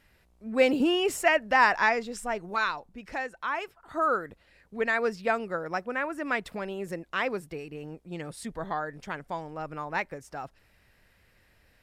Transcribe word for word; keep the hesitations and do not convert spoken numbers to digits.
when he said that, I was just like, wow, because I've heard when I was younger, like when I was in my twenties and I was dating, you know, super hard and trying to fall in love and all that good stuff.